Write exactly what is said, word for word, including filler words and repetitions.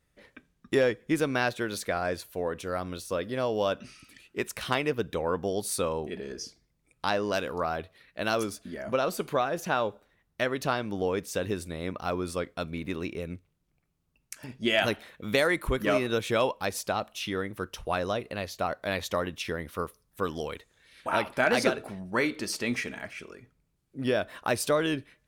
Yeah, he's a master disguise forger. I'm just like, you know what? It's kind of adorable, so it is. I let it ride. And I was yeah. But I was surprised how every time Lloyd said his name, I was like immediately in. Yeah. Like very quickly yep. into the show, I stopped cheering for Twilight and I start and I started cheering for for Lloyd. Wow, like, that is got, a great distinction actually. Yeah, I started